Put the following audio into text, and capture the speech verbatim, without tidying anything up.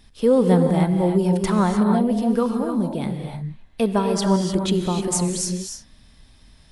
Kill them then while we have time, and then we can go home again, advised one of the chief officers.